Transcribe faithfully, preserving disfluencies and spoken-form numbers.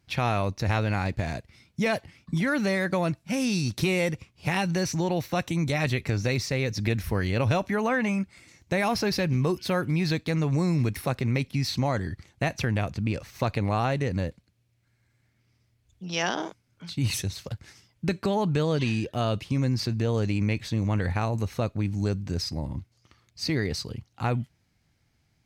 child to have an iPad. Yet you're there going, hey, kid, have this little fucking gadget because they say it's good for you. It'll help your learning. They also said Mozart music in the womb would fucking make you smarter. That turned out to be a fucking lie, didn't it? Yeah. Jesus. The gullibility of human civility makes me wonder how the fuck we've lived this long. Seriously. I